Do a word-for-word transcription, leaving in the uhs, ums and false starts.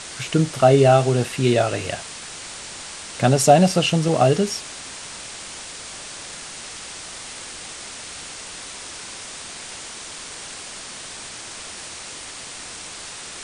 bestimmt drei Jahre oder vier Jahre her. Kann es sein, dass das schon so alt ist?